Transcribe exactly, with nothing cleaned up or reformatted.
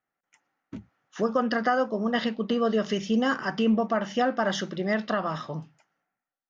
Fue contratado como un ejecutivo de oficina a tiempo parcial para su primer trabajo.